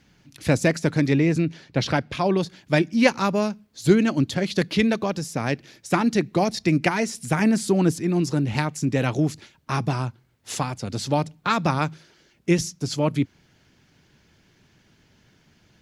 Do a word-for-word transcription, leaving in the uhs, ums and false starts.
Vers sechs, da könnt ihr lesen, da schreibt Paulus, weil ihr aber Söhne und Töchter, Kinder Gottes seid, sandte Gott den Geist seines Sohnes in unseren Herzen, der da ruft, Abba, Vater. Das Wort Abba ist das Wort wie